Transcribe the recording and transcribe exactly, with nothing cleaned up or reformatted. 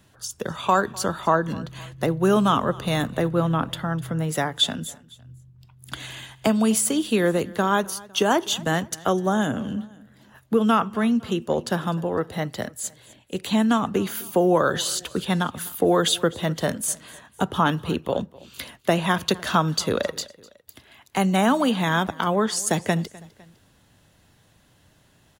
Their hearts are hardened. They will not repent. They will not turn from these actions. And we see here that God's judgment alone will not bring people to humble repentance. It cannot be forced. We cannot force repentance upon people. They have to come to it. And now we have our second